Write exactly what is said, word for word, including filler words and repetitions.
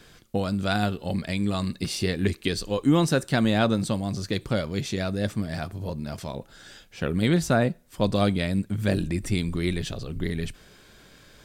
og enhver om England ikke lykkes. Og uansett hva vi gjør den sommeren, så skal jeg prøve å ikke gjøre det for meg her på podden i hvert fall. Selv om jeg vil si, fra dag én, veldig Team Grealish, altså Grealish.